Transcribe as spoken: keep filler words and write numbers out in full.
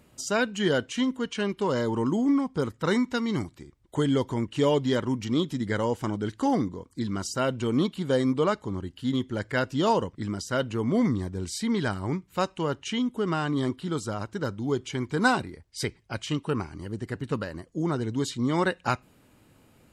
Massaggi a cinquecento euro l'uno per trenta minuti. Quello con chiodi arrugginiti di garofano del Congo, il massaggio Niki Vendola con orecchini placcati oro, il massaggio mummia del Similaun fatto a cinque mani anchilosate da due centenarie. Sì, a cinque mani, avete capito bene, una delle due signore ha